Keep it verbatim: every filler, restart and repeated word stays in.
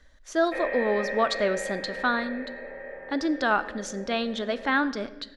Silver ore was what they were sent to find, and in darkness and danger they found it.